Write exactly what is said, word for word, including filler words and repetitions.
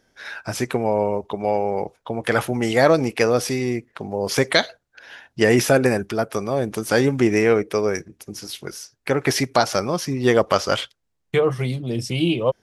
así como, como, como que la fumigaron y quedó así como seca, y ahí sale en el plato, ¿no? Entonces hay un video y todo, entonces pues creo que sí pasa, ¿no? Sí llega a pasar. Qué horrible, sí.